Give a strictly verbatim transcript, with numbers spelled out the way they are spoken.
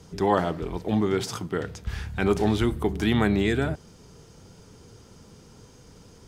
doorhebben wat onbewust gebeurt. En dat onderzoek ik op drie manieren.